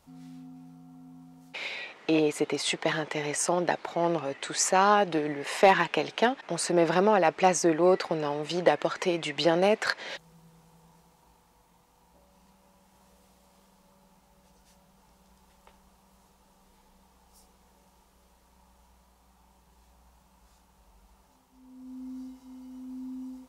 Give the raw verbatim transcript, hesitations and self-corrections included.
Et c'était super intéressant d'apprendre tout ça, de le faire à quelqu'un. On se met vraiment à la place de l'autre, on a envie d'apporter du bien-être.